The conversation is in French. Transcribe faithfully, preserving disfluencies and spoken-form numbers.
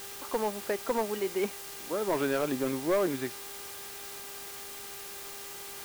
Comment vous faites? Comment vous l'aidez? Ouais, bah en général, il vient nous voir, il nous explique.